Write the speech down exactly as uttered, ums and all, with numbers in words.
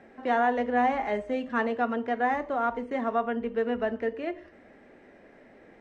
प्यारा लग रहा है, ऐसे ही खाने का मन कर रहा है, तो आप इसे हवा बंद डिब्बे में बंद करके